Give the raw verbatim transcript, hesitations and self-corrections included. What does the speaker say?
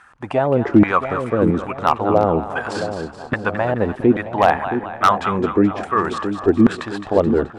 The gallantry of their friends would not allow this, and the man in faded black, mounting the breach first, produced his plunder.